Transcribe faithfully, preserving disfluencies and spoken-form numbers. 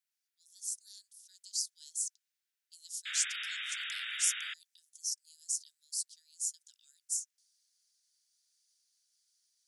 Will this land furthest west be the first to capture the inner spirit of this newest and most curious of the arts?